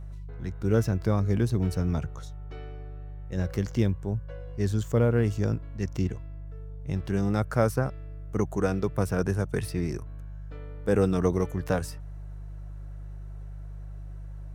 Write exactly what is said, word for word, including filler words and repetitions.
Lectura del Santo Evangelio según San Marcos. En aquel tiempo, Jesús fue a la región de Tiro. Entró en una casa procurando pasar desapercibido, pero no logró ocultarse.